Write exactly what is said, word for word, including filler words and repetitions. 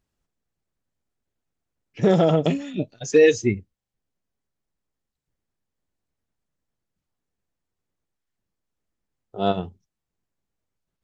اساسي. اه